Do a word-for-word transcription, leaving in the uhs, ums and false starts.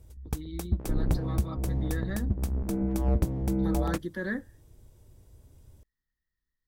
ये गलत जवाब आपने दिया है तलवार की तरह।